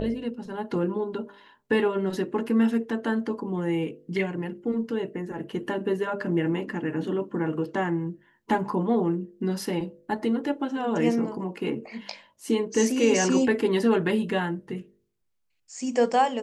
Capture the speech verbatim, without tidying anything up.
y le pasan a todo el mundo, pero no sé por qué me afecta tanto como de llevarme al punto de pensar que tal vez deba cambiarme de carrera solo por algo tan, tan común. No sé, ¿a ti no te ha pasado eso? Entiendo. Como que sientes Sí, que algo sí, pequeño se vuelve gigante. sí, total.